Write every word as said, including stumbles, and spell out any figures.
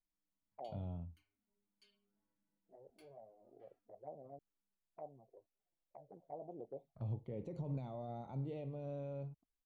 ờ à. Đấy, nhưng mà cảm giác là anh mà kiểu anh cũng khá là bất lực ấy. Ok, chắc hôm nào anh với em